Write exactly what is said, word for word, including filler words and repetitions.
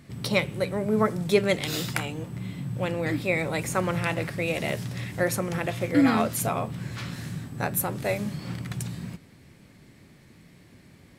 can't, like, we weren't given anything when we're here. Like, someone had to create it, or someone had to figure mm-hmm. it out, so that's something.